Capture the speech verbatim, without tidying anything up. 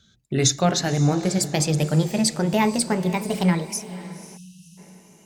L'escorça de moltes espècies de coníferes conté altes quantitats de fenòlics.